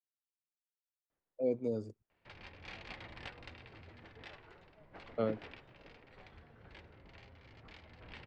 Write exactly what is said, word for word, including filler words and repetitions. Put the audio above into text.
Evet, ne yazık. Evet.